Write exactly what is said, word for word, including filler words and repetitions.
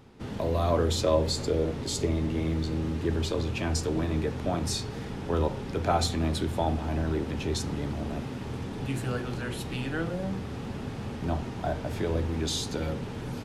allowed ourselves to, to stay in games and give ourselves a chance to win and get points, where the, the past two nights we've fallen behind early, we've been chasing the game all night. Do you feel like it was their speed earlier? No, I, I feel like we just uh,